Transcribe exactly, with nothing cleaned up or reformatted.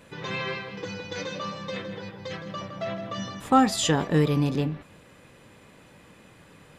Farsça öğrenelim.